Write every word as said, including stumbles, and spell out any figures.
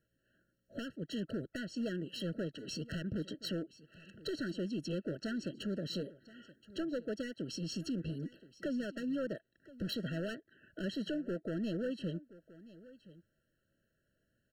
华府智库大西洋理事会主席坎普指出，这场选举结果彰显出的是，中国国家主席习近平更要担忧的不是台湾，而是中国国内威权